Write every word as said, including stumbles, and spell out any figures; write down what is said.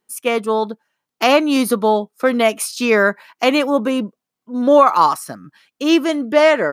scheduled and usable for next year, and it will be more awesome, even better.